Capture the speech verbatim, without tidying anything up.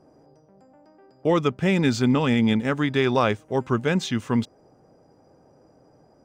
Or the pain is annoying in everyday life or prevents you from